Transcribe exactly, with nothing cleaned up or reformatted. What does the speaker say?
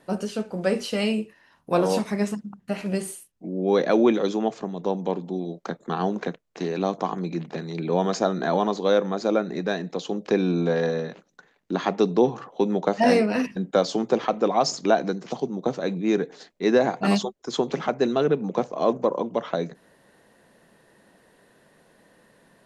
لا تشرب كوباية شاي ولا تشرب اه. حاجة ساقعة تحبس. واول عزومه في رمضان برضو كانت معاهم، كانت لها طعم جدا. اللي هو مثلا وانا صغير مثلا، ايه ده انت صمت ال- لحد الظهر خد مكافأة. ايوه. انت صمت لحد العصر، لا ده انت تاخد مكافأة كبيرة. ايه ده انا أيوة. صمت صمت لحد المغرب، مكافأة اكبر، اكبر حاجة.